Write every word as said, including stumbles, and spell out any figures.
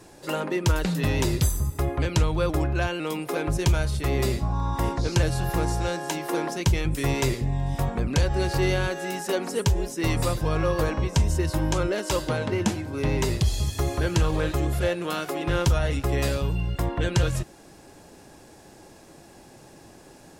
Flambe marché, même là où route la longue, femme c'est marché. Même la souffrance lundi, femme c'est quimper. Même la tranchée a dit, c'est pousser. Parfois l'orel petit, c'est souvent les sons pas le délivrer. Même là où elle joue fait noir, fin en vaïqueur. Même là